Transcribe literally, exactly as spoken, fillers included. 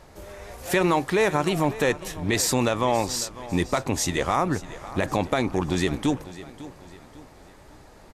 Fernand Clerc arrive en tête, mais son avance n'est pas considérable. La campagne pour le deuxième tour